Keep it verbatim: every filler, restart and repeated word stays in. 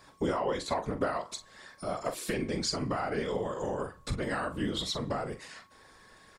We're always talking about uh, offending somebody or, or putting our views on somebody.